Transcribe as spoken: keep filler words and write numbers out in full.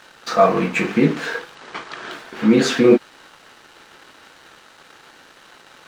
Salului Ciupit, trimis fiind